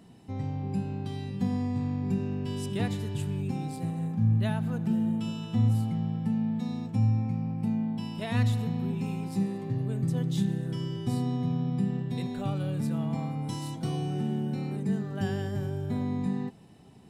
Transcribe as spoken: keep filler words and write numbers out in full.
Sketch the trees and daffodils, catch the breeze in winter chills, in colors on the snowy winter land.